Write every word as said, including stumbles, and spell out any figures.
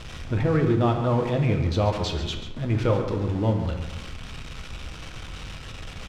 But Harry did not know any of these officers, and he felt a little lonely.